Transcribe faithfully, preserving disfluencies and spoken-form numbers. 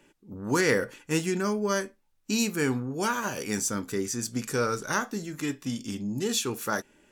where, and you know what? Even why in some cases, because after you get the initial fact,